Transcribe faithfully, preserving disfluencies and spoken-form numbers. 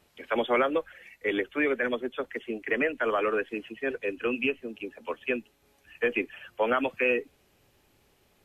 Estamos hablando, el estudio que tenemos hecho es que se incrementa el valor de ese edificio entre un diez y un quince por ciento. Es decir, pongamos que